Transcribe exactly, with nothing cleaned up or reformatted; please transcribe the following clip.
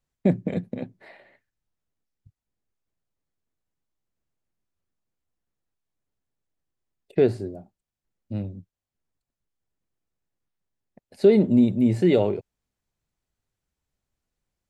确实啊，嗯，所以你你是有